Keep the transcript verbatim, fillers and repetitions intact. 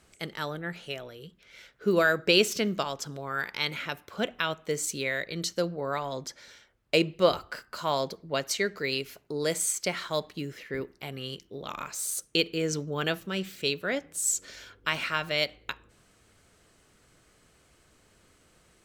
and Eleanor Haley, who are based in Baltimore and have put out this year into the world a book called What's Your Grief? Lists to help you through any loss. It is one of my favorites. I have it